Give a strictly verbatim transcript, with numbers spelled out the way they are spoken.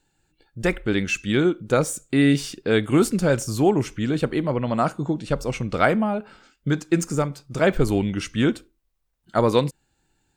Deckbuilding-Spiel, das ich äh, größtenteils solo spiele. Ich habe eben aber nochmal nachgeguckt. Ich habe es auch schon dreimal mit insgesamt drei Personen gespielt. Aber sonst